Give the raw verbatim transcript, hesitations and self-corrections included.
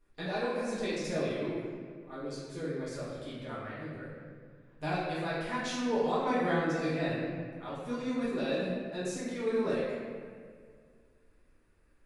And I don't hesitate to tell you, I was exerting myself to keep down my anger, that if I catch you on my grounds again, I'll fill you with lead and sink you in a lake.